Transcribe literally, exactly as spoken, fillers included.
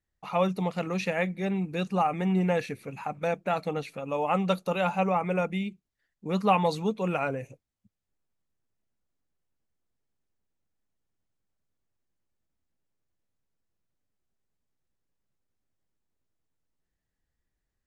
حاولت ما اخلوش يعجن، بيطلع مني ناشف، الحبايه بتاعته ناشفه. لو عندك طريقه حلوه اعملها بيه ويطلع مظبوط قول لي عليها.